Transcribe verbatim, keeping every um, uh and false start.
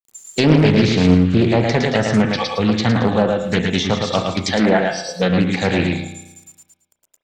In addition, he acted as metropolitan over the bishops of Italia, the Vicary.